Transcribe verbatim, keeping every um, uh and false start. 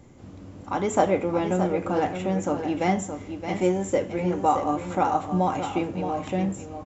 Are these subject to random recollections of events and phases that bring about a flood of more extreme emotions?